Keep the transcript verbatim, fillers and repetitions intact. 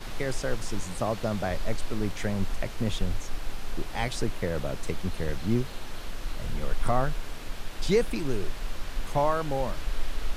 Care services is all done by expertly trained technicians who actually care about taking care of you and your car. Jiffy Lube, car more.